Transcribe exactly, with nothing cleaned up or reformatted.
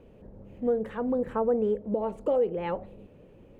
มึงคะมึงคะวันนี้บอสโกอีกแล้ว